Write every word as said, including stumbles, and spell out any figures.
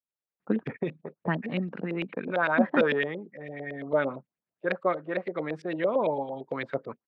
Tan en ridículo. Nada, está bien. Eh, bueno, ¿quieres co quieres que comience yo o comienzas tú?